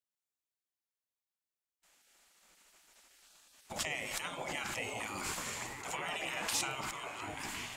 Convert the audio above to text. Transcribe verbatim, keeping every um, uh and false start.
Hey, now we got the uh, dividing head sound.